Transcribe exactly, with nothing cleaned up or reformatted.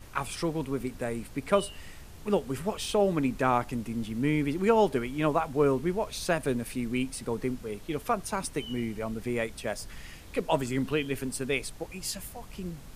I've struggled with it, Dave, because look, we've watched so many dark and dingy movies. We all do it, you know, that world. We watched Seven a few weeks ago, didn't we? You know, fantastic movie on the V H S. Obviously completely different to this, but it's a fucking